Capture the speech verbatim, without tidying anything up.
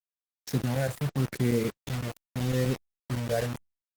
Se llama así porque en este lugar